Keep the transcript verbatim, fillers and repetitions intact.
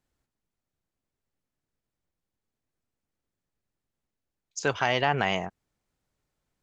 เซอร์ไพรส์ด้านไหนอ่ะ